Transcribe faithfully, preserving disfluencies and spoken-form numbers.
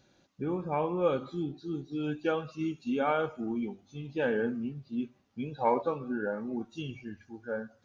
刘朝鄂，字质之，江西吉安府永新县人，民籍，明朝政治人物、进士出身。